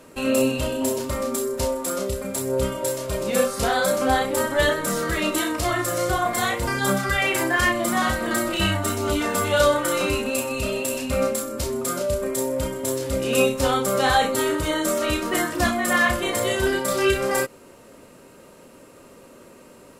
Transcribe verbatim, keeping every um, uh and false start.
Your smile is like a breath of spring, your voice is soft like summer rain, and I cannot compete with you, Jolene. You talk about you in sleep, there's nothing I can do to please.